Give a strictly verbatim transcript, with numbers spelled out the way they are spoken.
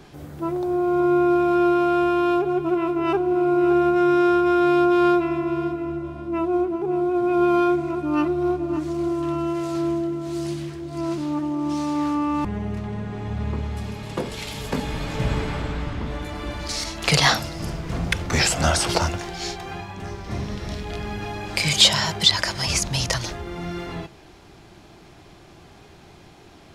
Gül'ağam. Buyursunlar sultanım. Gülçah'ı bırakamayız meydanı.